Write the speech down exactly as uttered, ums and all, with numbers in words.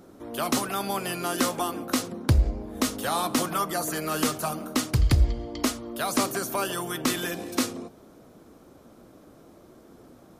Can't put no money in your bank. Can't put no gas in your tank. Can't satisfy you with the lint.